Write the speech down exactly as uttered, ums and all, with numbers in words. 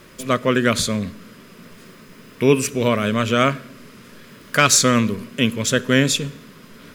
da coligação Todos por Roraima Já, cassando, em consequência,